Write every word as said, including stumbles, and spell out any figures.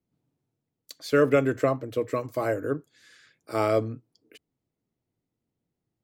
served under Trump until Trump fired her. Um,